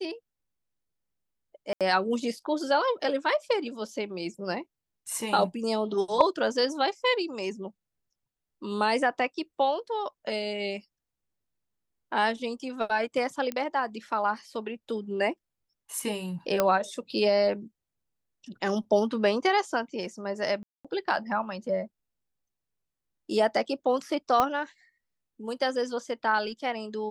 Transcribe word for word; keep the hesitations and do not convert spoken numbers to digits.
ferir. É, alguns discursos, ela, ele vai ferir você mesmo, né? Sim. A opinião do outro, às vezes, vai ferir mesmo. Mas até que ponto é, a gente vai ter essa liberdade de falar sobre tudo, né? Sim. Eu acho que é, é um ponto bem interessante esse, mas é complicado, realmente. É. E até que ponto se torna... Muitas vezes você tá ali querendo